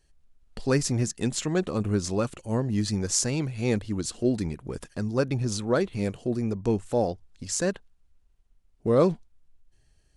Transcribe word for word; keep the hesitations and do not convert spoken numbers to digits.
placing his instrument under his left arm using the same hand he was holding it with, and letting his right hand holding the bow fall, he said, "Well,